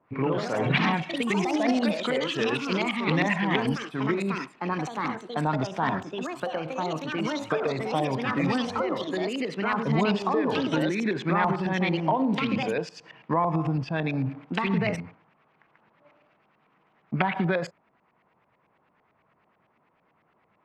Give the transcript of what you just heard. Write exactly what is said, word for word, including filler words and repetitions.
also have the same scriptures in their hands to read and understand, and understand, but they fail to do so. But they fail to do so. The leaders were now turning on Jesus, the leaders were now turning on Jesus rather than turning to him. Back in verse